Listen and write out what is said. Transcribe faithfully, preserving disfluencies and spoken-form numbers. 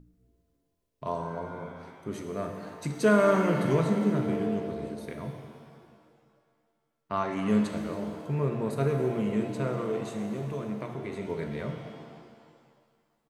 아 그러시구나. 직장을 들어가신 지는 한 몇 년 정도 되셨어요? 아 이 년 차요? 그러면 뭐 사대 보험을 이 년 차이시면 이 년 동안 받고 계신 거겠네요?